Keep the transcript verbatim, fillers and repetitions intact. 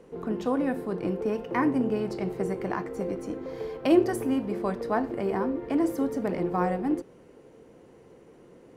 Control your food intake and engage in physical activity. Aim to sleep before twelve A M in a suitable environment.